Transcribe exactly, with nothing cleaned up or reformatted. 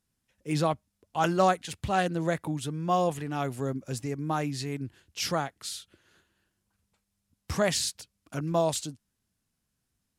is I I like just playing the records and marvelling over them as the amazing tracks pressed and mastered